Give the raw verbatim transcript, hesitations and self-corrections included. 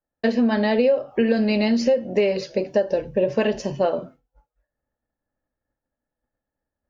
El semanario londinense The Spectator, pero fue rechazado.